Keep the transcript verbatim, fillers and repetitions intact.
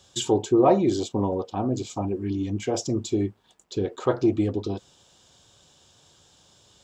useful tool. I use this one all the time. I just find it really interesting to to quickly be able to